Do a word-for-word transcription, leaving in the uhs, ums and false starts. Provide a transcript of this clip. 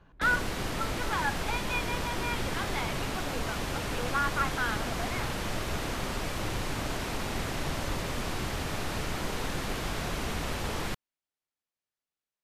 อ้าวมึงก็แบบเอ๊ะเอ๊ะเอ๊ะเอ๊ะเอ๊ะอยู่นั่นแหละที่คนอื่นแบบต้องเสียเวลาตายห่ากันหมดแล้วเนี่ย